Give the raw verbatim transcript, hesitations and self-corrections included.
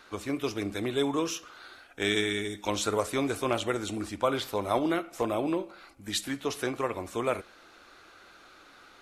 doscientos veinte mil euros, eh, conservación de zonas verdes municipales, zona uno, zona uno, distritos Centro Arganzuela.